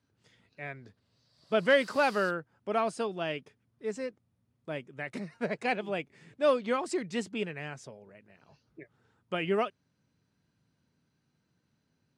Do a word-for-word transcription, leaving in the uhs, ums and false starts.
and but very clever, but also like, is it like that? That kind of like, no, you're also you're just being an asshole right now. Yeah. But you're